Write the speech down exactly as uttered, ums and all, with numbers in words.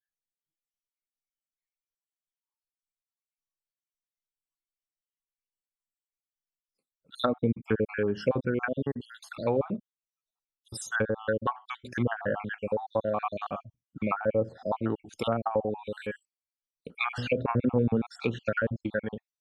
أنا كنت شاطر يعني مش في الأول، بس برضه اجتماعي يعني اللي هو معايا صحابي وبتاع، وناس شاطرة منهم وناس قشطة عادي يعني.